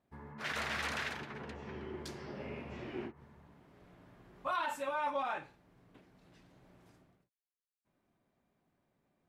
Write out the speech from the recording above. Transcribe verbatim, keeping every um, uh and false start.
Passe, wagwan!